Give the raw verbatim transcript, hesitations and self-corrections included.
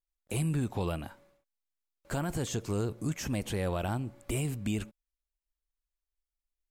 en büyük olanı. Kanat açıklığı üç metreye varan dev bir